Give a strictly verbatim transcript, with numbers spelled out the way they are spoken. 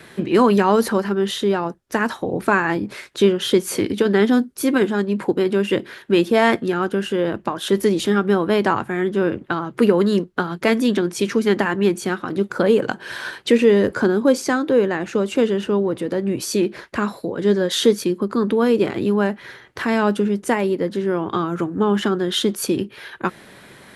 没有要求他们是要扎头发这种事情，就男生基本上你普遍就是每天你要就是保持自己身上没有味道，反正就是啊、呃、不油腻啊、呃、干净整齐出现在大家面前好像就可以了，就是可能会相对来说，确实说我觉得女性她活着的事情会更多一点，因为她要就是在意的这种啊、呃容貌上的事情。